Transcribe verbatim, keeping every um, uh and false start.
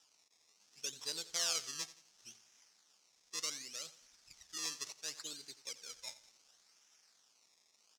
the Janata Vimukti Puranina explains responsibility for their song.